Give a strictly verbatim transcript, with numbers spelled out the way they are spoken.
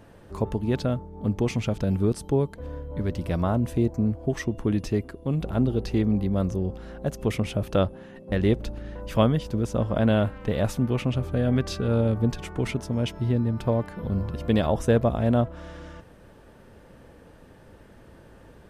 Kooperierter und Burschenschafter in Würzburg über die Germanenfeten, Hochschulpolitik und andere Themen, die man so als Burschenschafter erlebt. Ich freue mich, du bist auch einer der ersten Burschenschafter ja mit äh, Vintage Bursche zum Beispiel hier in dem Talk und ich bin ja auch selber einer.